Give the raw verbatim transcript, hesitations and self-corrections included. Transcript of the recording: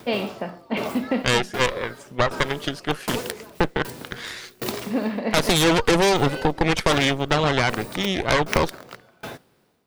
Pensa. É, isso, é, é basicamente isso que eu fiz. Assim, eu, eu, vou, eu vou, como eu te falei, eu vou dar uma olhada aqui, aí eu posso